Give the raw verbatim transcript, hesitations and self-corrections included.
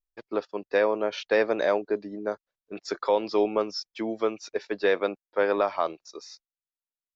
Ed la funtauna stevan aunc adina enzacons umens giuvens e fagevan perlahanzas.